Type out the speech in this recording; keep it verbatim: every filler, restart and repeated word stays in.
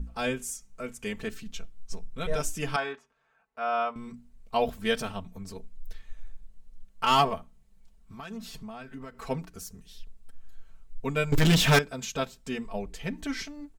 als, als Gameplay-Feature. So, ne? Ja. Dass die halt ähm, auch Werte haben und so. Aber manchmal überkommt es mich. Und dann will ich halt anstatt dem authentischen